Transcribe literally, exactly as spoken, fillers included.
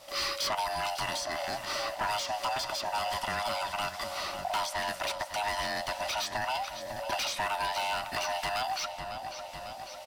sería muy interesante, pero son temas que se van a tratar diferente desde la perspectiva de, de consistori, consistori vol dir ajuntaments.